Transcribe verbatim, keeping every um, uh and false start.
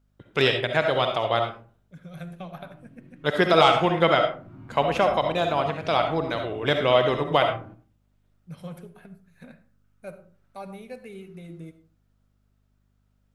เปลี่ยนกันแทบจะวันต่อวันวันต่อวันแล้วคือตลาดหุ้นก็แบบเขาไม่ชอบความไม่แน่นอนใช่ไหมตลาดหุ้นนะโอ้โหเรียบร้อยโดนทุกวันโดนทุกวันแต่ตอนนี้ก็ดีดีดี